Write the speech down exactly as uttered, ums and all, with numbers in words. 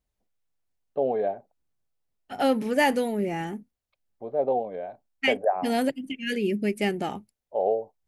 动物园？呃，不在动物园，不在动物园，在在可家。能在家里会见到。哦，